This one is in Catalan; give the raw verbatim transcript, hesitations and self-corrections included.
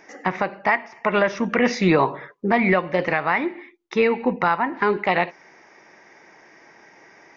afectats per la supressió del lloc de treball que ocupaven amb caràcter.